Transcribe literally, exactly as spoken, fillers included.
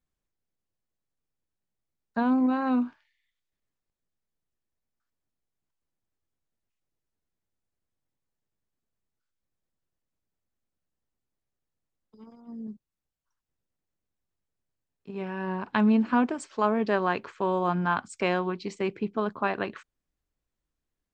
Oh, wow. Mm. Yeah. I mean, how does Florida like fall on that scale? Would you say people are quite like